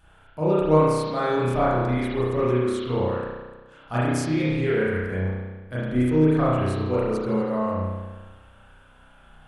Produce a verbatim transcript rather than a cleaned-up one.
All at once my own faculties were fully restored. I could see and hear everything, and be fully conscious of what was going on.